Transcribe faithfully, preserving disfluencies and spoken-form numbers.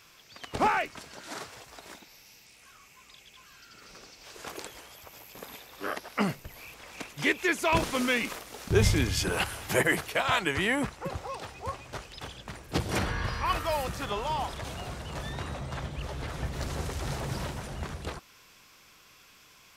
Hey! Get this off of me! This is uh, very kind of you. I'm going to the law.